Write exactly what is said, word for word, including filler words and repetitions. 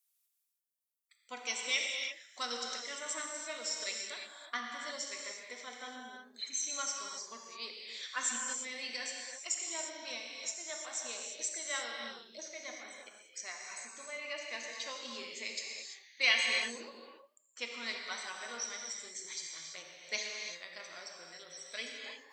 Porque es que cuando tú te casas antes de los treinta, antes de los treinta a ti te faltan muchísimas cosas por vivir. Así tú me digas, es que ya rumbié, es que ya pasé, es que ya dormí, es que ya pasé. O sea, así tú me digas que has hecho y deshecho, te aseguro que con el pasar de los años tú dices, ay, tan pendejo, me hubiera casado después de los treinta.